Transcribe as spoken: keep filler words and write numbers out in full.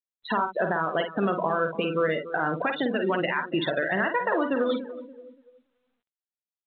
talked about like some of our favorite um, questions that we wanted to ask each other. And I thought that was a really